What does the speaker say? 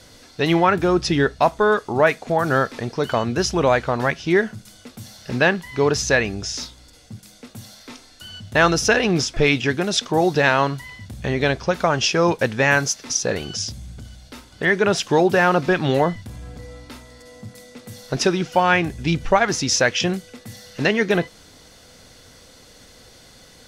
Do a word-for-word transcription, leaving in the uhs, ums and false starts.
Then you want to go to your upper right corner and click on this little icon right here, and then go to settings. Now on the settings page, you're going to scroll down and you're going to click on show advanced settings. Then you're going to scroll down a bit more until you find the privacy section, and then you're going to